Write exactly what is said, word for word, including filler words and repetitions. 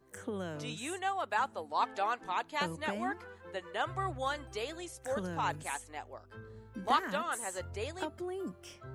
Close. Do you know about the Locked On Podcast Open. Network? The number one daily sports Close. Podcast network. Locked That's On has a daily... a blink.